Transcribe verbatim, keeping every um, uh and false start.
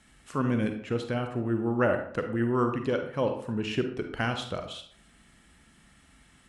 for a minute just after we were wrecked that we were to get help from a ship that passed us.